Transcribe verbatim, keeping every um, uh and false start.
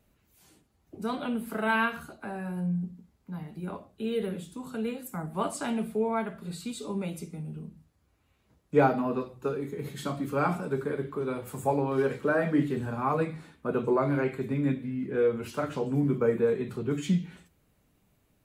Dan een vraag uh, nou ja, die al eerder is toegelicht. Maar wat zijn de voorwaarden precies om mee te kunnen doen? Ja, nou, dat, dat, ik, ik snap die vraag. Daar vervallen we weer een klein beetje in herhaling. Maar de belangrijke dingen die uh, we straks al noemden bij de introductie.